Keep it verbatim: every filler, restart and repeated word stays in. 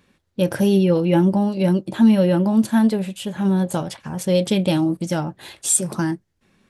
也可以有员工员，他们有员工餐，就是吃他们的早茶，所以这点我比较喜欢。